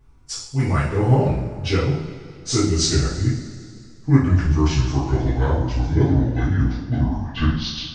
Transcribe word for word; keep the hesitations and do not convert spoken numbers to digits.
"We might go home, Joe," said Miss Schenectady, who had been conversing for a couple of hours with another old lady of literary tastes.